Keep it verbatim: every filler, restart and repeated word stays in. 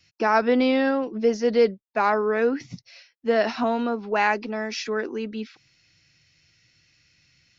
Gobineau visited Bayreuth, the home of Wagner, shortly before.